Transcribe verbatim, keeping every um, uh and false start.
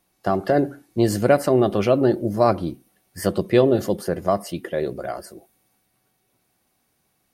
"Tamten nie zwracał na to żadnej uwagi, zatopiony w obserwacji krajobrazu."